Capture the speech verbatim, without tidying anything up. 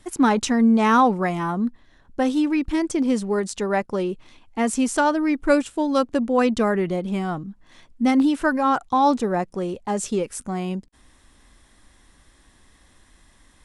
It's my turn now, Ram." But he repented his words directly, as he saw the reproachful look the boy darted at him. Then he forgot all directly, as he exclaimed,